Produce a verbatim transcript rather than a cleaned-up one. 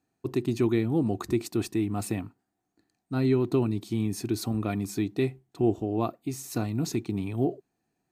法的助言を目的としていません。内容等に起因する損害について当法は一切の責任を